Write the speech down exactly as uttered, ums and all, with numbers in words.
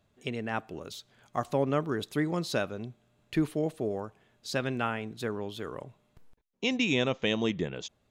Indianapolis. Our phone number is three one seven, two four four, seven nine zero zero. Indiana Family Dentist.